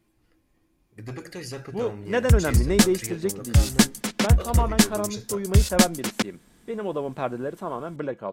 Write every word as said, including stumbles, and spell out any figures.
Gdyby ktoś zapytał Bu mnie, neden önemli, neyi değiştirecek değil. Ben tamamen karanlıkta uyumayı seven birisiyim. Benim odamın perdeleri tamamen blackout.